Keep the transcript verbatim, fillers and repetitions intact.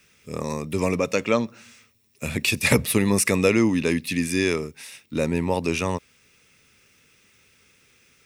euh, devant le Bataclan, euh, qui était absolument scandaleux, où il a utilisé euh, la mémoire de gens